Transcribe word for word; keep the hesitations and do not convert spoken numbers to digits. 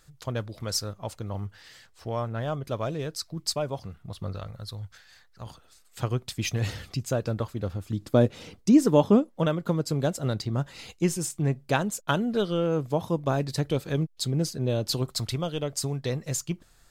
von der Buchmesse aufgenommen. Vor, naja, mittlerweile jetzt gut zwei Wochen, muss man sagen. Also ist auch verrückt, wie schnell die Zeit dann doch wieder verfliegt. Weil diese Woche, und damit kommen wir zu einem ganz anderen Thema, ist es eine ganz andere Woche bei Detektor F M, zumindest in der Zurück zum Thema Redaktion, denn es gibt